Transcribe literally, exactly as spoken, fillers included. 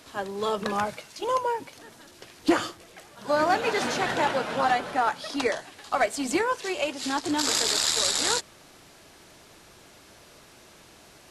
I love Mark. Do you know Mark? Yeah. Well, let me just check that with what I've got here. All right, see, zero three eight is not the number for this store. Zero